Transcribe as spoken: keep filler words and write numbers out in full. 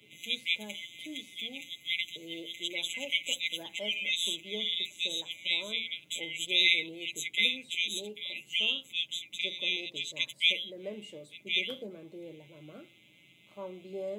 jusqu'à tout ici. Et le reste va être pour bien fixer la couronne ou bien donner des blouses, mais comme ça, je connais déjà. C'est la même chose. Vous devez demander à la maman combien